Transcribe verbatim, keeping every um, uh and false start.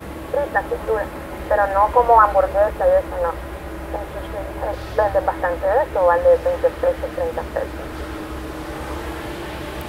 Sí, las texturas, pero no como hamburguesa y eso, no. Entonces eh, venden bastante de eso, vale veinte pesos, treinta pesos.